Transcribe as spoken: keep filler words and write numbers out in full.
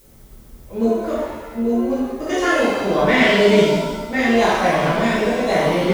มึงก็มึงมึงก็ช่างหัวแม่เลยดิแม่ไม่อยากแต่งนะแม่ไม่ได้แต่งเอง